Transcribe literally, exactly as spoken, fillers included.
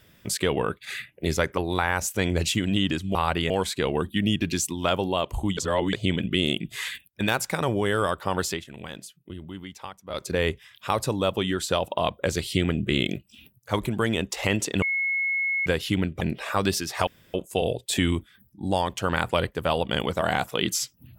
skill work. And he's like, the last thing that you need is body and more skill work. You need to just level up who you are, always a human being. And that's kind of where our conversation went. We, we we talked about today how to level yourself up as a human being, how we can bring intent in the human, and how this is helpful to long-term athletic development with our athletes.